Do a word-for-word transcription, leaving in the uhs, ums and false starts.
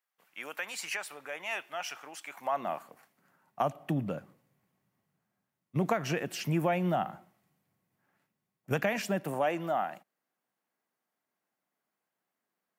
И вот они сейчас выгоняют наших русских монахов оттуда. Ну как же, это ж не война. Да, конечно, это война.